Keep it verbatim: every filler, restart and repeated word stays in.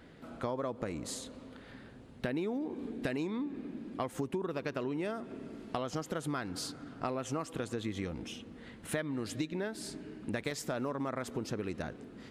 que obre el país. Teniu, tenim el futur de Catalunya a les nostres mans, a les nostres decisions. Fem-nos dignes d'aquesta enorme responsabilitat.